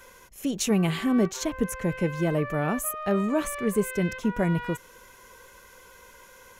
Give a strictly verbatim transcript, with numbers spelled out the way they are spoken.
featuring a hammered shepherd's crook of yellow brass, a rust-resistant cupronickel